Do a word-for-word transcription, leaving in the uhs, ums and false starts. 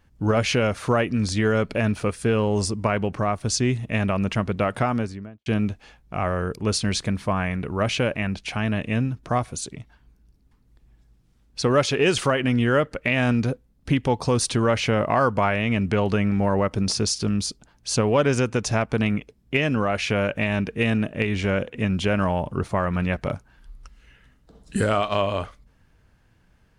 Russia frightens Europe and fulfills Bible prophecy. And on the trumpet dot com, as you mentioned, our listeners can find Russia and China in prophecy. So Russia is frightening Europe, and people close to Russia are buying and building more weapon systems. So what is it that's happening in Russia and in Asia in general, Rufaro Manyepa? Yeah, uh,